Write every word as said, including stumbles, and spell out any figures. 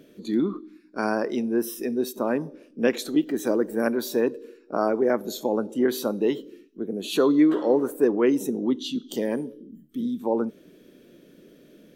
do uh, in this in this time. Next week, as Alexander said, uh, we have this Volunteer Sunday. We're going to show you all the th- ways in which you can be volunteer.